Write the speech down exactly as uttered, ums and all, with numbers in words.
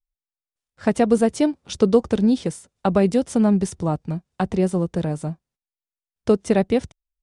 Хотя бы за тем, что доктор Нихес обойдется нам бесплатно, отрезала Тереза. Тот терапевт,